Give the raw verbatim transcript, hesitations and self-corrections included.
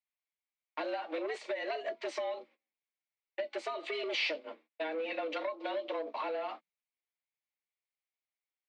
هلا بالنسبة للاتصال، الاتصال فيه مش شغل، يعني لو جربنا نضرب على